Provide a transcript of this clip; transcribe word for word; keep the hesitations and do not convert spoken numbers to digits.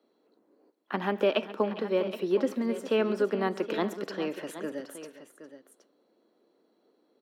Anhand der Eckpunkte werden für jedes Ministerium sogenannte Grenzbeträge festgesetzt.